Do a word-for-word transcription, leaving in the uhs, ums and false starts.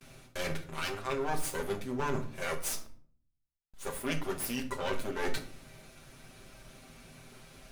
and nine hundred seventy-one hertz. The frequency calculated